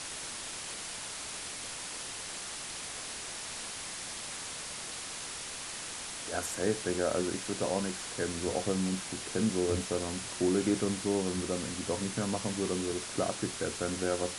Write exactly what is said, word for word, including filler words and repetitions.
Ja, safe, Digga. Also ich würde da auch nichts kennen, so auch wenn wir uns gut kennen, so wenn es dann um Kohle geht und so, wenn wir dann irgendwie doch nicht mehr machen würden, dann würde es klar abgeklärt sein, wer was